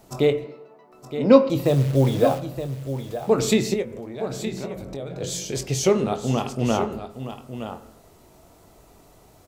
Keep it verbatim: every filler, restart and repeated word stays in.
que, que no dicen puridad. No dicen puridad. Bueno, sí, sí, puridad. Bueno, sí, sí, claro, efectivamente. Es, es que son una, una, una, una, una